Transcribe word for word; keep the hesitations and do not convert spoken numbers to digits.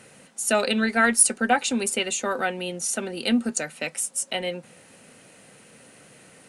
So in regards to production, we say the short run means some of the inputs are fixed, and in